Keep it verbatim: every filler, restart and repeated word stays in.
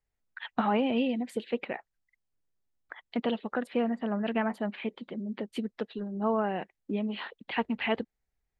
ما هو هي هي نفس الفكرة. انت لو فكرت فيها مثلا، لو نرجع مثلا في حتة ان انت تسيب الطفل ان هو يعمل يتحكم في حياته